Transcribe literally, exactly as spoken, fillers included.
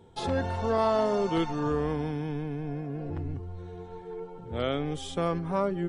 A crowded room, and somehow you